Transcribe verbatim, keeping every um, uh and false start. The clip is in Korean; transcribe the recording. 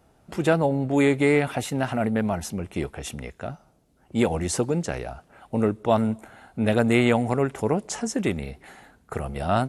부자 농부에게 하시는 하나님의 말씀을 기억하십니까? 이 어리석은 자야, 오늘 밤 내가 내 영혼을 도로 찾으리니 그러면